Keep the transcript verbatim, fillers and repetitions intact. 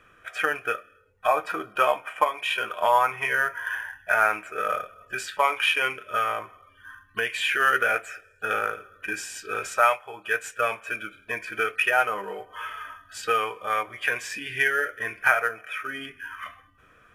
turn the auto dump function on here, and uh, this function um, makes sure that uh, this uh, sample gets dumped into, into the piano roll. So uh, we can see here in pattern three